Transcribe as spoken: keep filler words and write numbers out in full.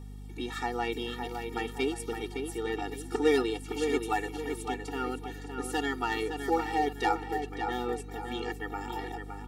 be highlighting, highlighting my face with a concealer that is clearly a few shades lighter than my skin tone, the center of my forehead, down the bridge of my nose, the V under my eye.